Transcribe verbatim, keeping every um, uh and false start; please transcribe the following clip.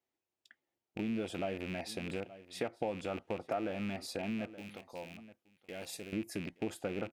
Windows Live Messenger si appoggia al portale M S N punto com, che ha il servizio di posta gratuita